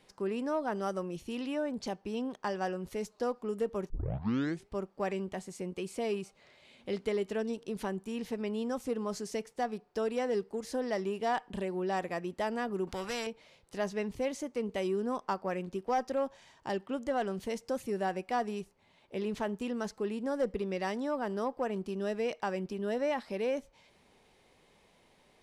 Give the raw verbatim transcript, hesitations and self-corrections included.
masculino ganó a domicilio en Chapín al Baloncesto Club Deportivo por cuarenta a sesenta y seis. El Teletronic infantil femenino firmó su sexta victoria del curso en la Liga Regular Gaditana Grupo B, tras vencer setenta y uno a cuarenta y cuatro al Club de Baloncesto Ciudad de Cádiz. El infantil masculino de primer año ganó cuarenta y nueve a veintinueve a Jerez